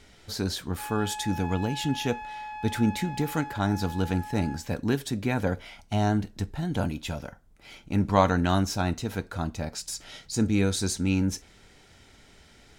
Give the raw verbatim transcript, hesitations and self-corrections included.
Symbiosis refers to the relationship between two different kinds of living things that live together and depend on each other. In broader non-scientific contexts, symbiosis means